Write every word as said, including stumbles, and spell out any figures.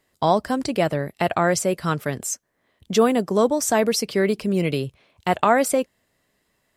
all come together at R S A Conference. Join a global cybersecurity community at R S A